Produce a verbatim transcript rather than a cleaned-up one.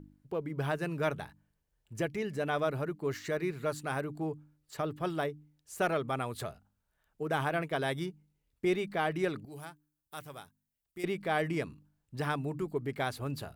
उपविभाजन गर्दा जटिल जनावरहरूको शरीर रचनाहरूको छलफललाई सरल बनाउँछ, उदाहरणका लागि पेरिकार्डियल गुहा अथवा पेरिकार्डियम जहाँ मुटुको विकास हुन्छ।